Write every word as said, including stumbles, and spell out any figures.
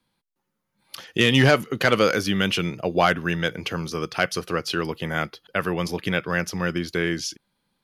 Yeah, and you have kind of, a, as you mentioned, a wide remit in terms of the types of threats you're looking at. Everyone's looking at ransomware these days.